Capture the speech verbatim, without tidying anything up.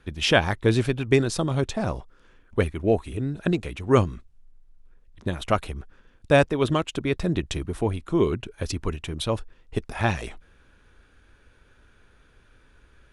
treated the shack as if it had been a summer hotel, where he could walk in and engage a room. It now struck him that there was much to be attended to before he could, as he put it to himself, hit the hay.